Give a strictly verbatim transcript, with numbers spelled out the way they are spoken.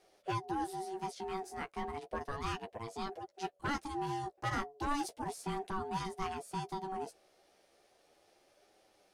Reduz os investimentos na Câmara de Porto Alegre, por exemplo, de quatro mil para dois por cento ao mês da receita do município.